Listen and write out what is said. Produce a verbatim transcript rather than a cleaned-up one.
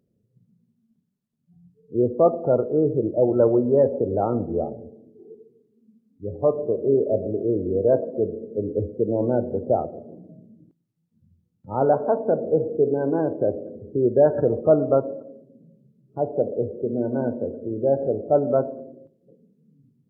يفكر ايه الاولويات اللي عنده، يعني يحط ايه قبل ايه، يرتب الاهتمامات بتاعته على حسب اهتماماتك في داخل قلبك. حسب اهتماماتك في داخل قلبك